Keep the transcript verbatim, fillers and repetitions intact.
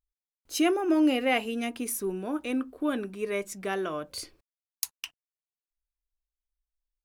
Chiemo mong'ere ahinya Kisumo en kuon gi rech galot.